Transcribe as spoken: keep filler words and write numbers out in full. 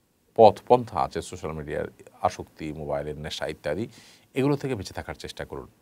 পথ পন্থা আছে সোশ্যাল মিডিয়ার আসক্তি, মোবাইলের নেশা ইত্যাদি, এগুলো থেকে বেঁচে থাকার চেষ্টা করুন।